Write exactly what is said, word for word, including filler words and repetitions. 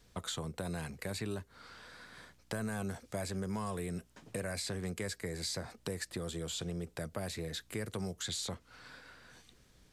Jakso on tänään käsillä. Tänään pääsemme maaliin eräässä hyvin keskeisessä tekstiosiossa, nimittäin pääsiäiskertomuksessa,